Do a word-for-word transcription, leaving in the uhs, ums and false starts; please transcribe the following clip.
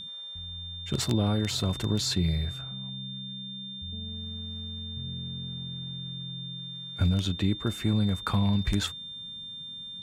Just allow yourself to receive. And there's a deeper feeling of calm, peaceful